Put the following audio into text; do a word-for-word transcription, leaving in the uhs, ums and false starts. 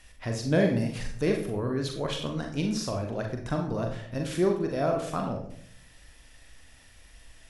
has no neck, therefore is washed on the inside like a tumbler and filled without a funnel.